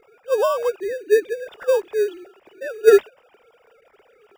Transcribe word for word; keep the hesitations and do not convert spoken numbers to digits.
along with the indigenous cultures in this